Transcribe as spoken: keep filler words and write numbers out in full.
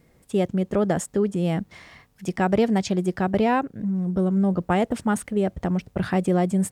от метро до студии. В декабре, в начале декабря было много поэтов в Москве, потому что проходил одиннадцатый